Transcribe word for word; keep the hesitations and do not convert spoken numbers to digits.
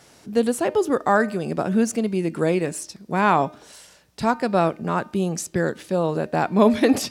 The disciples were arguing about who's going to be the greatest. Wow. Talk about not being spirit-filled at that moment.